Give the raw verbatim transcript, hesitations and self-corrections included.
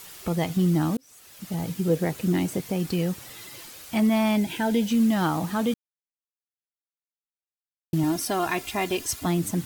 people that he knows, that he would recognize that they do. And then, how did you know? How did you know? So I tried to explain some